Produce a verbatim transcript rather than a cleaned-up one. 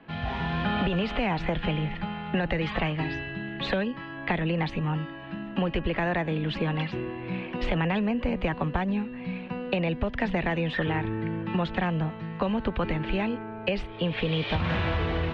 Viniste a ser feliz. No te distraigas. Soy Carolina Simón, multiplicadora de ilusiones. Semanalmente te acompaño en el podcast de Radio Insular, mostrando cómo tu potencial es infinito.